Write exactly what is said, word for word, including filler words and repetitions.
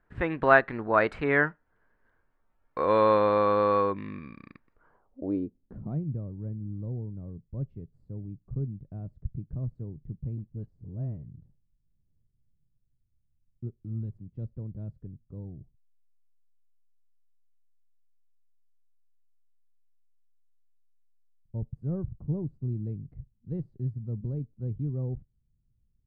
thing black and white here. Um, we kinda ran low on our budget, so we couldn't ask Picasso to paint this land. L listen, just don't ask and go. Observe closely, Link. This is the blade the hero